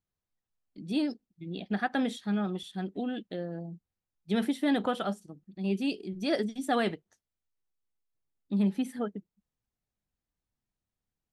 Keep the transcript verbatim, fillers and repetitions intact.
دي يعني احنا حتى مش هن مش هنقول آه، دي ما فيش فيها نقاش اصلا، هي دي دي دي ثوابت. يعني في ثوابت.